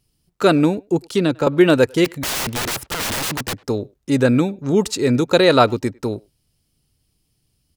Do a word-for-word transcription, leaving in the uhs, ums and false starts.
ಉಕ್ಕನ್ನು ಉಕ್ಕಿನ ಕಬ್ಬಿಣದ ಕೇಕ್ಗಳಾಗಿ ರಫ್ತಾಗುತ್ತಿತ್ತು, ಇದನ್ನು ವೂಟ್ಜ್ ಎಂದು ಕರೆಯಲಾಗುತ್ತಿತ್ತು.